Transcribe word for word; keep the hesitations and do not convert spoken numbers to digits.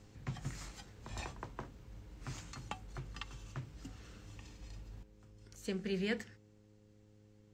Всем привет!